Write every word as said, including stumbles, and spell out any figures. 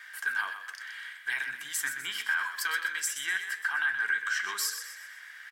hat. Werden diese nicht auch pseudonymisiert, kann ein Rückschluss